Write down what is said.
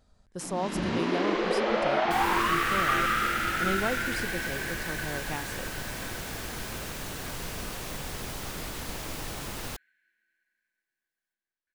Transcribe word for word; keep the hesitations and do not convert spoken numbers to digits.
The salts give a yellow precipitate with calcium chloride and a white precipitate with tartaric acid.